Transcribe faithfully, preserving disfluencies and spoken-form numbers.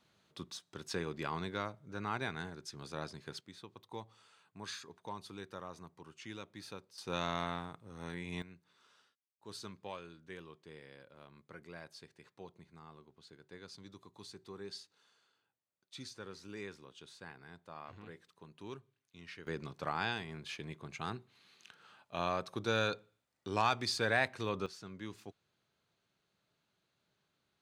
tudi precej od javnega denarja, ne, recimo z raznih razpisov, pa tako, moraš ob koncu leta razna poročila pisati uh, in ko sem pol delal te um, pregled vseh teh potnih nalogov, vsega tega, sem videl, kako se je to res čisto razlezlo čez vse, ne, ta uh-huh. projekt Kontur in še vedno traja in še ni končan. Uh, tako da la bi se reklo, da sem bil fokusiran